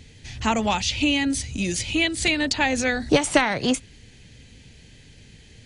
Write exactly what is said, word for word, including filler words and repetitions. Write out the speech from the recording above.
How to wash hands, use hand sanitizer. Yes, sir. East